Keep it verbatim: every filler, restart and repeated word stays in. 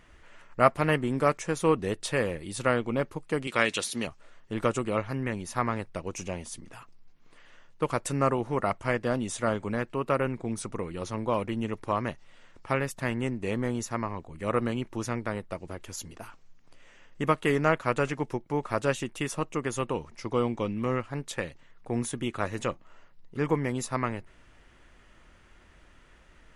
라판의 민가 최소 네 채에 이스라엘군의 폭격이 가해졌으며 일가족 열한 명이 사망했다고 주장했습니다. 또 같은 날 오후 라파에 대한 이스라엘군의 또 다른 공습으로 여성과 어린이를 포함해 팔레스타인인 네 명이 사망하고 여러 명이 부상당했다고 밝혔습니다. 이 밖에 이날 가자지구 북부 가자시티 서쪽에서도 주거용 건물 한 채에 공습이 가해져 일곱 명이 사망했다.